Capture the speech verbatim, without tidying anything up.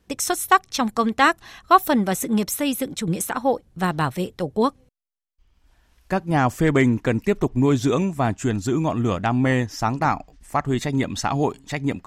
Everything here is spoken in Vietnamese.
tích xuất sắc trong công tác, góp phần vào sự nghiệp xây dựng chủ nghĩa xã hội và bảo vệ Tổ quốc. Các nhà phê bình cần tiếp tục nuôi dưỡng và truyền giữ ngọn lửa đam mê, sáng tạo, phát huy trách nhiệm xã hội, trách nhiệm